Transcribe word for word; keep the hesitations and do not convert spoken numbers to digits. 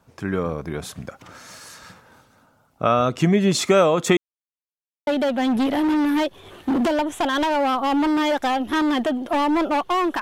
들려드렸습니다. 아, 김미진 씨가요. 제